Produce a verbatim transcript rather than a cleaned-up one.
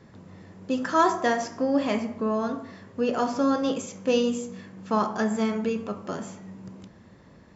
because the school has grown we also need space for assembly purpose